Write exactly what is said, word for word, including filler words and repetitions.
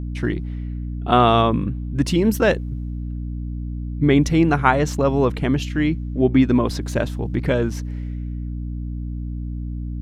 tree. Um, the teams that maintain the highest level of chemistry will be the most successful, because